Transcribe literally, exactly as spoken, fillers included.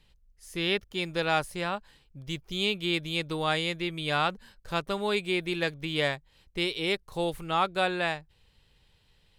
सेह्‌त केंदर आसेआ दित्तियें गेदियें दोआइयें दी मियाद खतम होई गेदी लगदी ऐ ते एह् खौफनाक गल्ल ऐ।